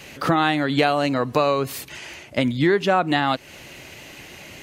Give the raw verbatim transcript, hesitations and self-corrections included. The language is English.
crying or yelling or both. And your job now